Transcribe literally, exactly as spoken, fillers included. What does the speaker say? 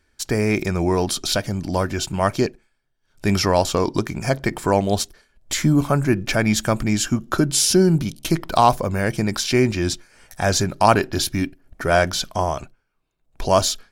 stay in the world's second largest market. Things are also looking hectic for almost two hundred Chinese companies who could soon be kicked off American exchanges as an audit dispute drags on. Plus,